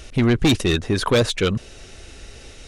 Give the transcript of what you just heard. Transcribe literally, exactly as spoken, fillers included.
He repeated his question.